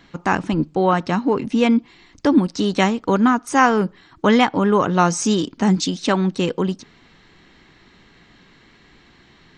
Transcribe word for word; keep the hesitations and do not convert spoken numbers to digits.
tạo phỉnh bùa cho hội viên tôi một chi cháy ổ nọ giờ ổ lẹ ổ lụa lò dị toàn chỉ trông chế ổ lý